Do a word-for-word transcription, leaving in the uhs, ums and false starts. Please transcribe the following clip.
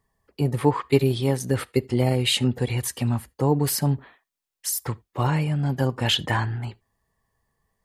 и двух переездов петляющим турецким автобусом, ступаю на долгожданный